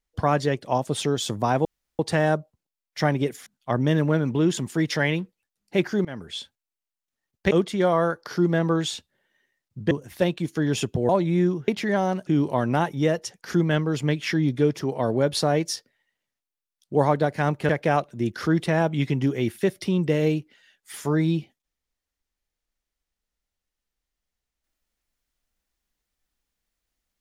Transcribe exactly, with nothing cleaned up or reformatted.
Project Officer Survival tab, trying to get our men and women blue some free training. Hey, crew members, O T R crew members, thank you for your support. All you Patreon who are not yet crew members, make sure you go to our websites, warhog dot com, check out the crew tab. You can do a fifteen day free